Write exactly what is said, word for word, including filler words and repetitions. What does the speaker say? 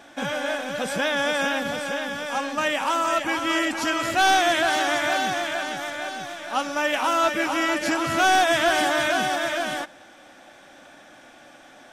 حسين الله يعاب ذيك الخيل الله يعاب ذيك الخيل